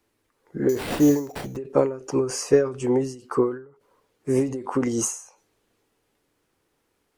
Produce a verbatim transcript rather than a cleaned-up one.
Le film qui dépeint l'atmosphère du music-hall, vu des coulisses.